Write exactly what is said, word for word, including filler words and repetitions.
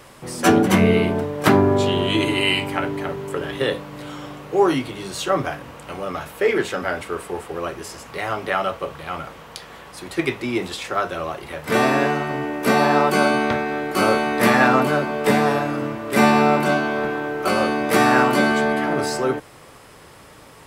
seven A, G, kind of, kind of for that hit. Or you could use a strum pattern. And one of my favorite strum patterns for a four four like this is down, down, up, up, down, up. So we took a D and just tried that a lot. You'd have down, down, up, up, down, up, down, down, up, up, down, up, which would be kind of a slow.